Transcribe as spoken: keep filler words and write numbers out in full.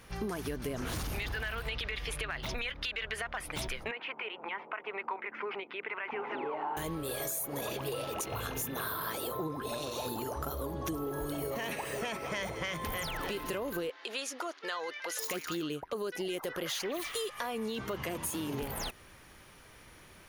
Мое демо. Международный киберфестиваль. Мир кибербезопасности. На четыре дня спортивный комплекс Лужники превратился в... Я местная ведьма. Знаю, умею, колдую. Петровы весь год на отпуск копили. Вот лето пришло, и они покатили.